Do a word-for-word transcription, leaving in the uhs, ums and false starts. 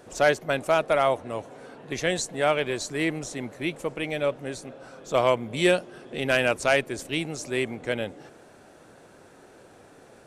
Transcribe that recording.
Das heißt, mein Vater auch noch die schönsten Jahre des Lebens im Krieg verbringen hat müssen, so haben wir in einer Zeit des Friedens leben können.